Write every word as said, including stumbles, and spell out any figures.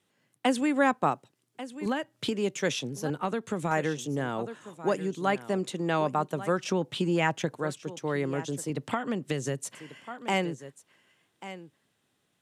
As we wrap up, As we let pediatricians let and other providers know other providers what you'd like know, them to know about the like virtual pediatric virtual respiratory pediatric emergency department visits department and, visits and